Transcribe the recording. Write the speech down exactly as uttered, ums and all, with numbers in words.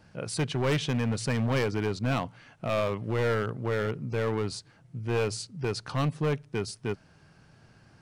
uh, situation in the same way as it is now, uh, where where there was this this conflict, this this